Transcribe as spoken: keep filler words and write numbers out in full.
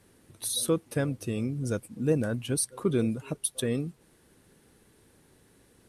So tempting that Lena just couldn't abstain.